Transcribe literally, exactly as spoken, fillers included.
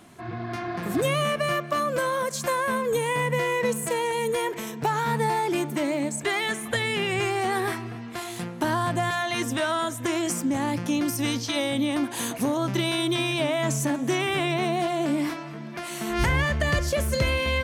В небе полночном, в небе весеннем падали две звезды. Падали звезды с мягким свечением в утренние сады. Это счастливое